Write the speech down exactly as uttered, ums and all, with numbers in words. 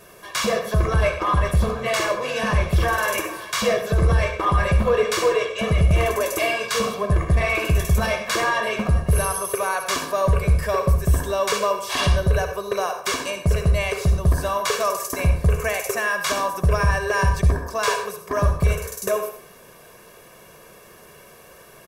Shed some light on it, so now we hydronic. Shed some light on it, put it, put it in the air with angels when the pain is like chronic. I'm a vibe provoking, coast to slow motion, to level up the international zone coasting. Crack time zones, the biological clock was broken. No